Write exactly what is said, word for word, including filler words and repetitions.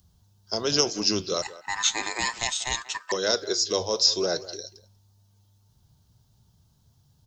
همه جا وجود دارد. باید اصلاحات صورت گیرد.